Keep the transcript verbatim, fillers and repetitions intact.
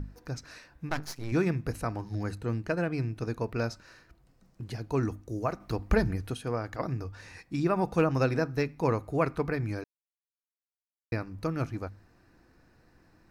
Max, y hoy empezamos nuestro encadenamiento de coplas ya con los cuartos premios. Esto se va acabando y vamos con la modalidad de coros. Cuarto premio de Antonio Rivas.